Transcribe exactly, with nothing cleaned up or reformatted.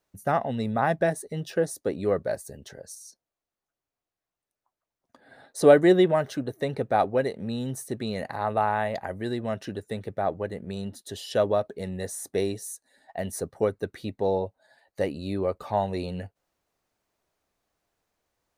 It's not only my best interests, but your best interests. So I really want you to think about what it means to be an ally. I really want you to think about what it means to show up in this space and support the people that you are calling